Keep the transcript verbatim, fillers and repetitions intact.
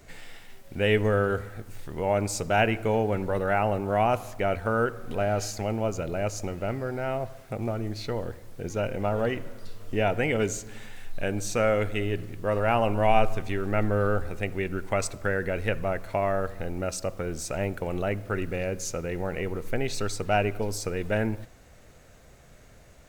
They were on sabbatical when Brother Alan Roth got hurt last, when was that, last November now? I'm not even sure. Is that, am I right? Yeah, I think it was. And so he, had, Brother Alan Roth, if you remember, I think we had requested prayer, got hit by a car and messed up his ankle and leg pretty bad, so they weren't able to finish their sabbaticals, so they've been